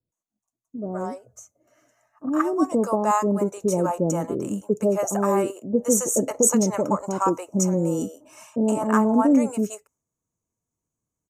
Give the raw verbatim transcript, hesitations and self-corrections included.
Right. Right. I I want to want to go go back, back, Wendy, Wendy, to to identity identity because because I I this this is is uh, it's such such an an important important topic topic to to me, me, and and I'm I'm wondering wondering if if you you